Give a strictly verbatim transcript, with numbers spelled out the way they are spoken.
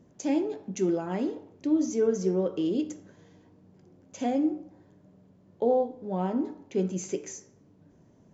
ten July two zero zero eight, ten O one twenty six